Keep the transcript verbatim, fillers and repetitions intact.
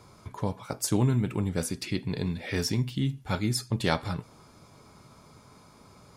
Kooperationen mit Universitäten in Helsinki, Paris und Japan.